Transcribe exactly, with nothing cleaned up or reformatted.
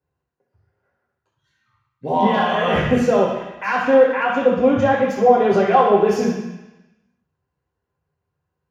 Yeah, so after after the Blue Jackets won, it was like, "Oh, well, this is"